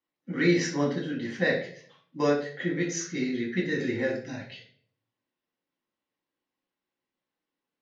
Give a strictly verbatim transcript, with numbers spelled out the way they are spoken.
Greece wanted to defect, but Krivitsky repeatedly held back.